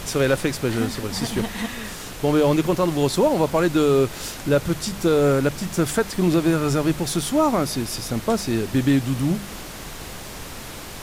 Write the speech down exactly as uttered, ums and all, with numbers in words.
Ça va, elle a fait exprès, c'est vrai, c'est sûr. Bon, mais on est content de vous recevoir. On va parler de la petite, euh, la petite fête que nous avez réservée pour ce soir. C'est, c'est sympa, c'est bébé et doudou.